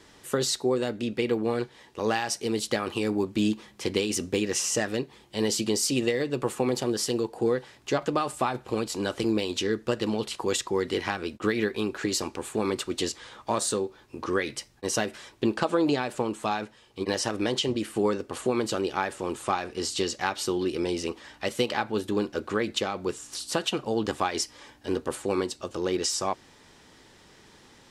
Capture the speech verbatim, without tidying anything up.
First score, that'd be beta one. The last image down here would be today's beta seven. And as you can see there, the performance on the single core dropped about five points, nothing major, but the multi-core score did have a greater increase on performance, which is also great. As I've been covering the iPhone five, and as I've mentioned before, the performance on the iPhone five is just absolutely amazing. I think Apple is doing a great job with such an old device and the performance of the latest software.